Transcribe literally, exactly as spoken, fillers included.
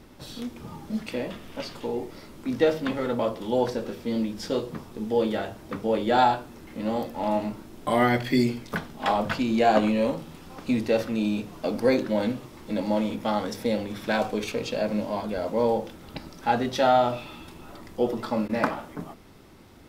Okay, that's cool. We definitely heard about the loss that the family took. The boy Ya, the boy Ya, you know. Um, R I P R I P Ya, you know. He was definitely a great one in the Money Violence family. Flatbush Church Avenue, Argyle Road. How did y'all overcome that?